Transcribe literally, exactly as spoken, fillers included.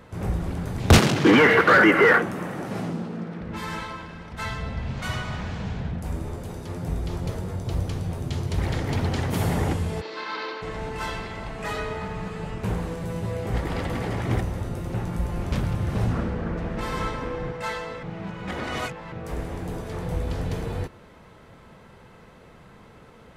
Есть пробитие.